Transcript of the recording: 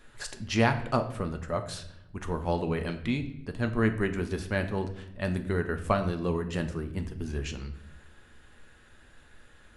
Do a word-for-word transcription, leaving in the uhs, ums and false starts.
jacked up from the trucks, which were hauled away empty, the temporary bridge was dismantled, and the girder finally lowered gently into position.